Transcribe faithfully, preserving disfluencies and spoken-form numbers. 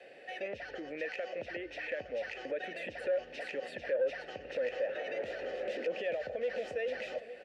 Que vous n'êtes pas complet chaque mois. On voit tout de suite ça sur superhot point F R. Ok, alors premier conseil.